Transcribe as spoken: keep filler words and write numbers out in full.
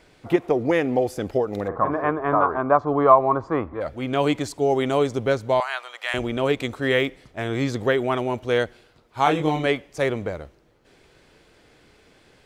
get the win most important when it comes and, to and, and, and that's what we all want to see. Yeah, we know he can score. We know he's the best ball handler in the game. We know he can create, and he's a great one-on-one player. How are you going to make Tatum better?